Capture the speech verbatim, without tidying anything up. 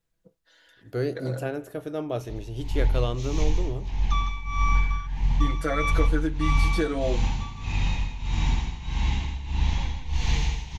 Böyle Ee, internet kafeden bahsetmiştin. Hiç yakalandığın oldu mu? internet kafede bir iki kere oldu.